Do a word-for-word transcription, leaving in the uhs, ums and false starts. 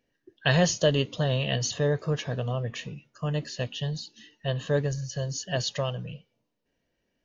I had studied plane and spherical trigonometry, conic sections, and Fergusson's astronomy.